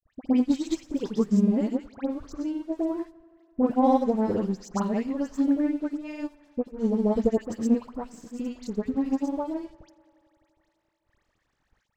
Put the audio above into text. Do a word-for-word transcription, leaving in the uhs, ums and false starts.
When did you say it was Ned I was waiting for? When all the world inside was hungry for you, with the love that sent me across the sea to rid my whole life?